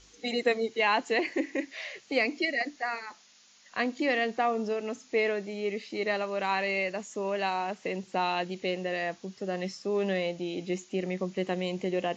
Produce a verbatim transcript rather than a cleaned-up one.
Spirito mi piace. Sì, anch'io in realtà anch'io in realtà un giorno spero di riuscire a lavorare da sola senza dipendere appunto da nessuno e di gestirmi completamente gli orari